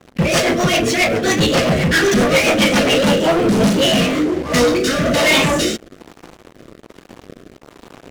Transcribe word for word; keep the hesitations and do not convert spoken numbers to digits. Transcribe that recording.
It's your boy Trick Boogie. I'm the best. Yeah.